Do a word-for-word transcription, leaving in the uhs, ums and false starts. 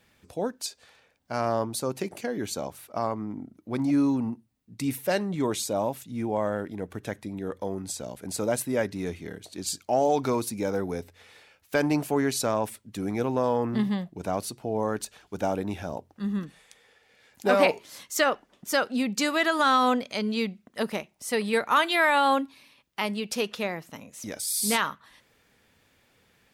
port. Um, so take care of yourself. Um, when you defend yourself, you are, you know, protecting your own self. And so that's the idea here. It all goes together with fending for yourself, doing it alone, mm-hmm. without support, without any help. Mm-hmm. Now, okay, so so you do it alone, and you okay. So you're on your own, and you take care of things. Yes. Now,